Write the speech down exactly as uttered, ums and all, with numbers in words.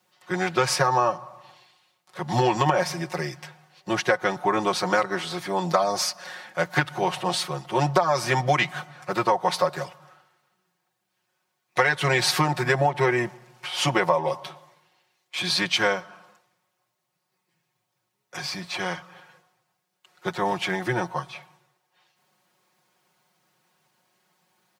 Când își dă seama că mult nu mai este de trăit. Nu știa că în curând o să meargă și o să fie un dans. Cât costă un sfânt? Un dans din buric. Atât au costat el. Prețul unui sfânt de multe ori subevaluat. Și zice, zice, către un ucenic, vine încoace.